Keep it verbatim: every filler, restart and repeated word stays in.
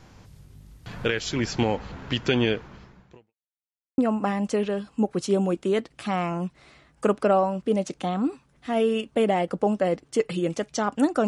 Rešili smo pitanje ខ្ញុំបានជ្រើសរើសមុខវិជ្ជាមួយទៀតខាងគ្រប់គ្រងពាណិជ្ជកម្មហើយពេលដែលកំពុងតែរៀនចិត្តចប់ហ្នឹងក៏